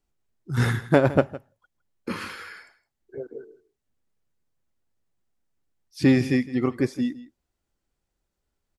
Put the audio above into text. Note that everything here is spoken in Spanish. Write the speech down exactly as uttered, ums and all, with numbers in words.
Sí, sí, yo creo que sí.